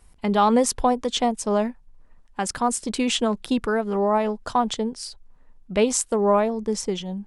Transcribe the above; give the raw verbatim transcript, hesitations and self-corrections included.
And on this point the Chancellor, as constitutional keeper of the royal conscience, based the royal decision.